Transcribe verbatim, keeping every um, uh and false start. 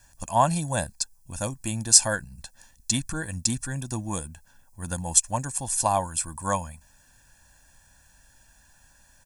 But on he went, without being disheartened, deeper and deeper into the wood, where the most wonderful flowers were growing.